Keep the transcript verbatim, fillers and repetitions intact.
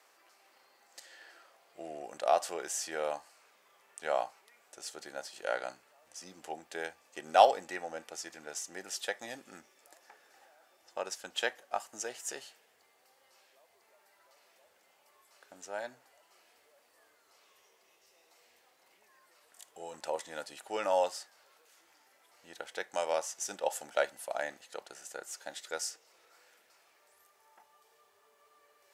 Oh, und Arthur ist hier, ja, das wird ihn natürlich ärgern. Sieben Punkte. Genau in dem Moment passiert ihm das. Mädels checken hinten. Was war das für ein Check? achtundsechzig? Kann sein. Und tauschen hier natürlich Kohlen aus. Jeder steckt mal was. Sind auch vom gleichen Verein. Ich glaube, das ist da jetzt kein Stress.